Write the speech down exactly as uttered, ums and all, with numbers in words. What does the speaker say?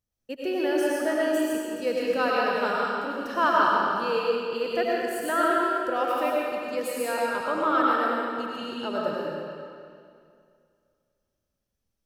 एतेन सूडनीस् इत्यधिकारिणः क्रुद्धाः, ये एतत् इस्लामिक् प्रोफेट् इत्यस्य अपमाननम् इति अवदन्।